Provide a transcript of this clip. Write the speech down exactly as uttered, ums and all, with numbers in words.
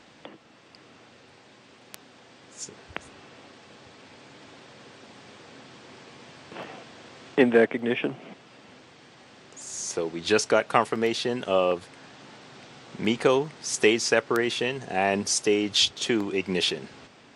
Invecognition. So we just got confirmation of MECO stage separation and stage two ignition.